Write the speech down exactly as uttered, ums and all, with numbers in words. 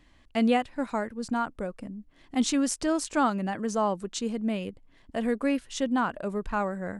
And yet her heart was not broken, and she was still strong in that resolve which she had made, that her grief should not overpower her.